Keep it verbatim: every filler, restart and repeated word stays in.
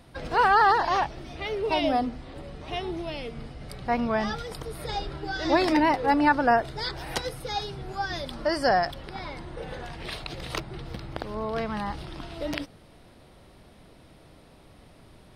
Ah, ah, ah. Penguin. Penguin. Penguin. That was the same one. Wait a minute, let me have a look. That's the same one. Is it? Yeah. Oh, wait a minute.